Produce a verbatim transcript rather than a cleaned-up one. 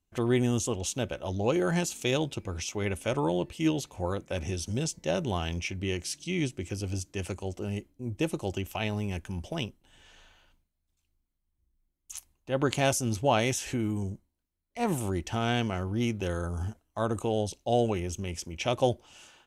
After reading this little snippet, a lawyer has failed to persuade a federal appeals court that his missed deadline should be excused because of his difficulty, difficulty filing a complaint. Deborah Caston's wife, who every time I read their articles always makes me chuckle,